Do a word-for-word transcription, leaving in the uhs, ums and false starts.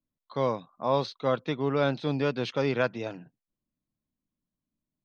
Ko, ahozko artikulua entzun diot Euskadi Irratian.